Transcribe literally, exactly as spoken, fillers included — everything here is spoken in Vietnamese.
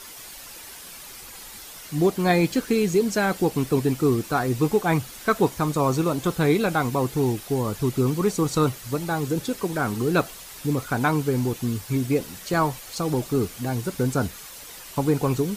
Một ngày trước khi diễn ra cuộc tổng tuyển cử tại Vương quốc Anh, các cuộc thăm dò dư luận cho thấy là đảng bảo thủ của Thủ tướng Boris Johnson vẫn đang dẫn trước công đảng đối lập, nhưng mà khả năng về một nghị viện treo sau bầu cử đang rất lớn dần. Phóng viên Quang Dũng